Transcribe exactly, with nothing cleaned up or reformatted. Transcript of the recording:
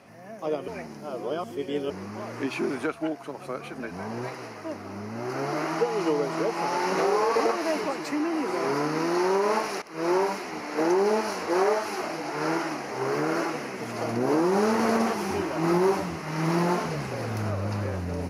I don't know. Oh, right. He should have just walked off that, shouldn't he? Oh. That was always red. Oh, there's like too many of